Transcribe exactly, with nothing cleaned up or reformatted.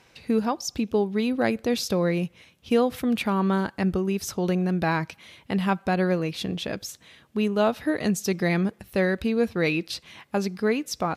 who helps people rewrite their story, heal from trauma and beliefs holding them back, and have better relationships. We love her Instagram, Therapy with Rach, as a great spot